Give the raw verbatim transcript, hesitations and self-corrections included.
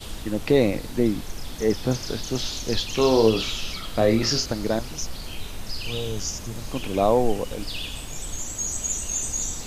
sino que de, estas, estos, estos países tan grandes pues tienen controlado el